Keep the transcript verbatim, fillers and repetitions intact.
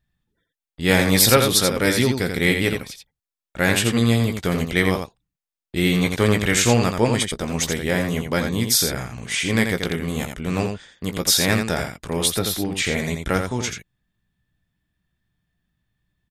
Я не сразу сообразил, как реагировать. Раньше в меня никто не плевал. И никто не пришел на помощь, потому что я не в больнице, а мужчина, который в меня плюнул, не пациент, а просто случайный прохожий.